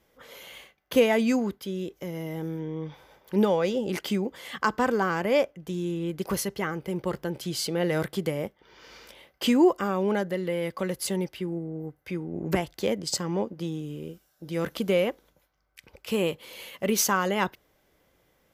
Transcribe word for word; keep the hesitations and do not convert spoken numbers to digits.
che aiuti, ehm, noi, il Q, a parlare di di queste piante importantissime, le orchidee. Q ha una delle collezioni più più vecchie, diciamo, di di orchidee, che risale a